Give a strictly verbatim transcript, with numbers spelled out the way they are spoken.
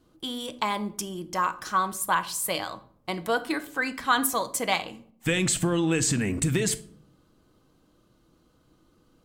E N D dot com slash sale and book your free consult today. Thanks for listening to this